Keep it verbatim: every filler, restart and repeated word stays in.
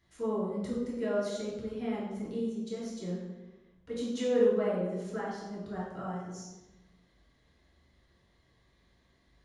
forward and took the girl's shapely hand with an easy gesture, but she drew it away with a flash of her black eyes.